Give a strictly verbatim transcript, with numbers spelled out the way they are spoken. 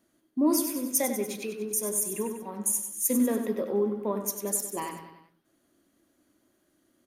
Most fruits and vegetables are zero points, similar to the old points plus plan.